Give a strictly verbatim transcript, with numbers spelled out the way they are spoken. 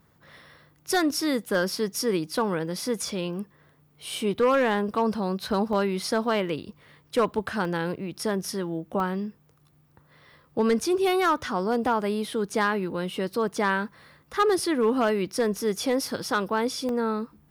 政治则是治理众人的事情，许多人共同存活于社会里，就不可能与政治无关。我们今天要讨论到的艺术家与文学作家，他们是如何与政治牵扯上关系呢？